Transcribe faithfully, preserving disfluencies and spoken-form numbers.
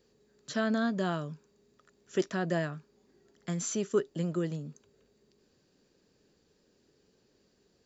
Chana Dal, Fritada and Seafood Linguine